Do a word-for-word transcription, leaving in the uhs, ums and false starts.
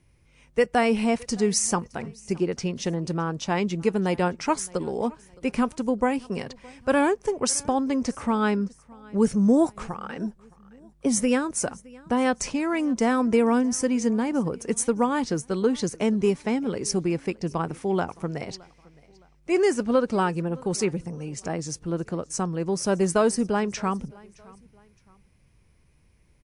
that they have to do something to get attention and demand change, and given they don't trust the law, they're comfortable breaking it. But I don't think responding to crime with more crime is the answer. They are tearing down their own cities and neighbourhoods. It's the rioters, the looters and their families who'll be affected by the fallout from that. Then there's the political argument. Of course, everything these days is political at some level, so there's those who blame Trump.